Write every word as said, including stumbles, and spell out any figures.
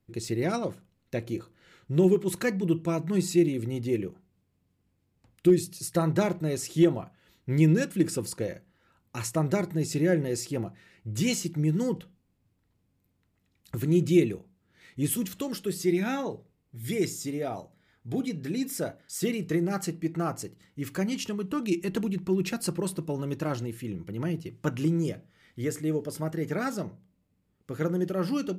сериалов таких, но выпускать будут по одной серии в неделю. То есть стандартная схема, не нетфликсовская, а стандартная сериальная схема. десять минут в неделю. И суть в том, что сериал, весь сериал, будет длиться серии тринадцать-пятнадцать. И в конечном итоге это будет получаться просто полнометражный фильм, понимаете? По длине. Если его посмотреть разом, по хронометражу это